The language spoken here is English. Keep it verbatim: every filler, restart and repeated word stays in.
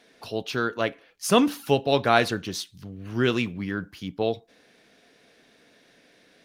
culture. Like some football guys are just really weird people.